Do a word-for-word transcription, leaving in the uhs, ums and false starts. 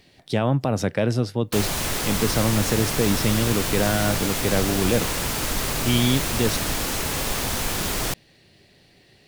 para sacar esas fotos, empezaron a hacer este diseño de lo que era, de lo que era Google Earth. Y después